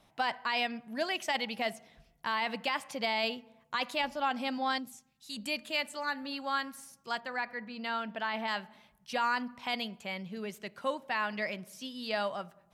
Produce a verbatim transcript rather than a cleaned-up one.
But I am really excited because I have a guest today. I canceled on him once. He did cancel on me once. Let the record be known. But I have John Pennington, who is the co-founder and C E O of